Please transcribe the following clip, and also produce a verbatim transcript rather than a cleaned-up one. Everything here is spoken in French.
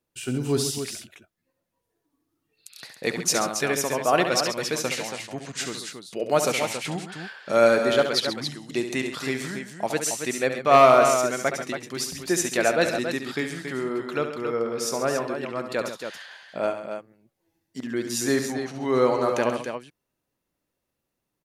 ce nouveau cycle? Écoute, c'est intéressant d'en parler parce qu'en effet, ça change beaucoup de choses. Pour moi, ça change tout. Euh, déjà parce que oui, il était prévu. En fait, c'était même pas, c'est même pas que c'était une possibilité, c'est qu'à la base, il était prévu que Klopp euh, s'en aille en deux mille vingt-quatre. Euh, il le disait beaucoup euh, en interview.